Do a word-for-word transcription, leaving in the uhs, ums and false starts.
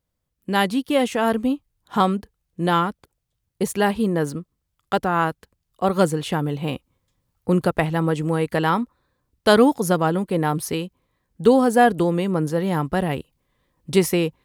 ناجی کے اشعار میں حمد، نعت، اصلاحی نظم، قطعات اور غزل شامل ہیں ان کا پہلا مجموعہ کلام تروق زوالوں کے نام سے دو ہزار دو میں منظر عام پر آئی جسے